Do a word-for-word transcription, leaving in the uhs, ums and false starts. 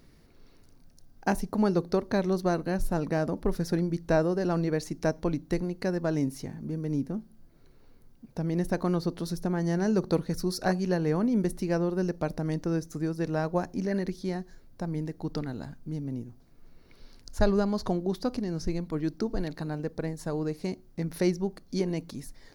así como el doctor Carlos Vargas Salgado, profesor invitado de la Universidad Politécnica de Valencia. Bienvenido. También está con nosotros esta mañana el doctor Jesús Águila León, investigador del Departamento de Estudios del Agua y la Energía, también de Cutonalá. Bienvenido. Saludamos con gusto a quienes nos siguen por YouTube, en el canal de Prensa U D G, en Facebook y en X.